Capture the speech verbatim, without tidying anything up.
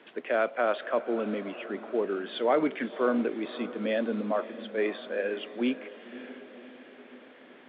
the past couple and maybe three quarters. So I would confirm that we see demand in the market space as weak.